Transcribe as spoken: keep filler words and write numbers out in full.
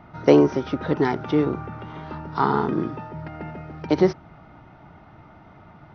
things that you could not do. Um, it just